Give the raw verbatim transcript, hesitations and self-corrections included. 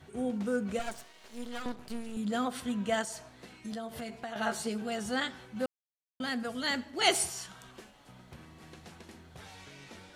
Au begasse, il en tue, il en frigasse, il en fait part à ses voisins. Berlin, Berlin, ouest.